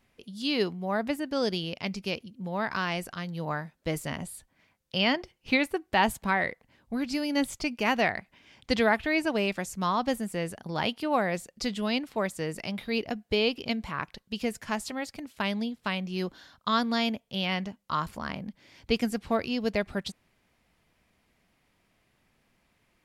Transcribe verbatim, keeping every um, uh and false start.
you more visibility and to get more eyes on your business. And here's the best part. We're doing this together. The directory is a way for small businesses like yours to join forces and create a big impact because customers can finally find you online and offline. They can support you with their purchase